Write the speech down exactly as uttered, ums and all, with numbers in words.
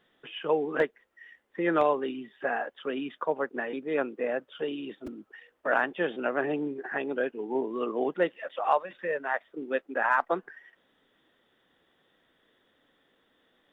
So, like, seeing all these uh, trees covered in ivy and dead trees and branches and everything hanging out over the road, like, it's obviously an accident waiting to happen.